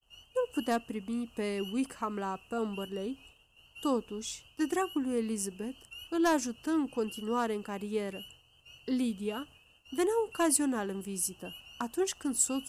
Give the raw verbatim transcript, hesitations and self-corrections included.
Nu putea primi pe Wickham la Pemberley. Totuși, de dragul lui Elizabeth, îl ajută în continuare în carieră. Lydia venea ocazional în vizită, atunci când soțul